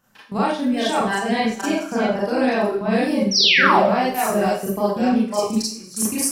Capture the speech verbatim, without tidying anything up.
Важно вмешаться. Одна из тех, которая в моей является заполнением